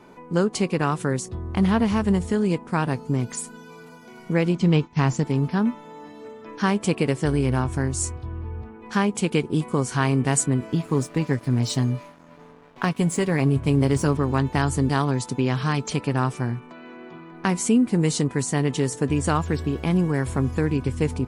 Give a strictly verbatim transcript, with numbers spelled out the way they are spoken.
low-ticket offers, and how to have an affiliate product mix. Ready to make passive income? High-ticket affiliate offers. High-ticket equals high investment equals bigger commission. I consider anything that is over one thousand dollars to be a high-ticket offer. I've seen commission percentages for these offers be anywhere from thirty to fifty